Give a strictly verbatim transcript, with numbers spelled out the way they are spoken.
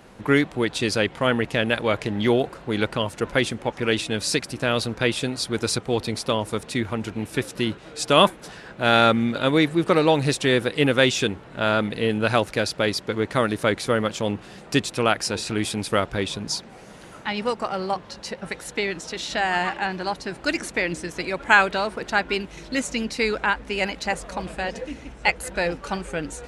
Group, which is a primary care network in York. We look after a patient population of sixty thousand patients with a supporting staff of two hundred fifty staff. Um, and we've, we've got a long history of innovation um, in the healthcare space, but we're currently focused very much on digital access solutions for our patients. And you've all got a lot to, of experience to share and a lot of good experiences that you're proud of, which I've been listening to at the N H S Confed Expo conference.